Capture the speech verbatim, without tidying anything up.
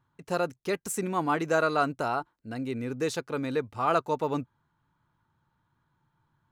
ಈ ಥರದ್ ಕೆಟ್ಟ್ ಸಿನ್ಮಾ ಮಾಡಿದಾರಲ ಅಂತ ನಂಗೆ ನಿರ್ದೇಶಕ್ರ ಮೇಲೆ ಭಾಳ ಕೋಪ ಬಂತು.